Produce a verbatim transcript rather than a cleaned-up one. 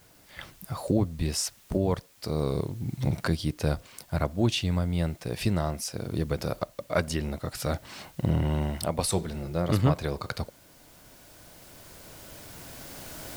Хобби, спорт, э, ну, какие-то рабочие моменты, финансы. Я бы это отдельно как-то м, обособленно, да, рассматривал как такое.